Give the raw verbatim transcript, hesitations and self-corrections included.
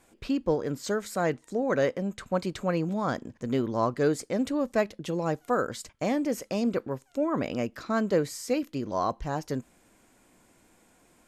people in Surfside, Florida in twenty twenty-one. The new law goes into effect July first and is aimed at reforming a condo safety law passed in